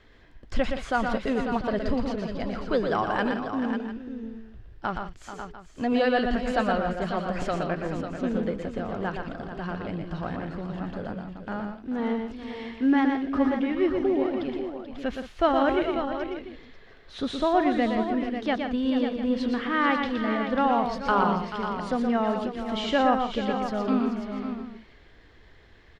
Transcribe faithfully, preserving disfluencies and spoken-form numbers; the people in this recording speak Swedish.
tröttsamt och utmattande, det tog så mycket energi av en. Att, nej men jag är väldigt tacksam över att jag hade en sån version så tidigt att jag har lärt mig att det här vill jag inte ha en version i framtiden. Ja. Nej. Men kommer du ihåg, för förut så sa du väldigt mycket att det, det är såna här killar jag dras till, ja, som jag försöker liksom